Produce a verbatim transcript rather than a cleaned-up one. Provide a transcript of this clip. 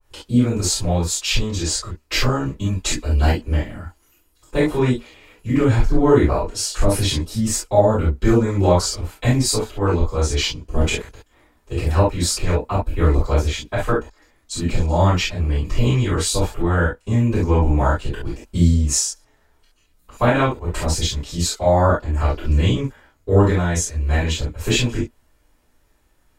Even the smallest changes could turn into a nightmare. Thankfully, you don't have to worry about this. Translation keys are the building blocks of any software localization project. They can help you scale up your localization effort so you can launch and maintain your software in the global market with ease. Find out what translation keys are and how to name, organize, and manage them efficiently.